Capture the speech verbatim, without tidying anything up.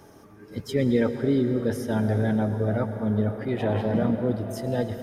Ikiyongera kuri ibi ugasanga biranagora kongera kwijajara ngo igitsina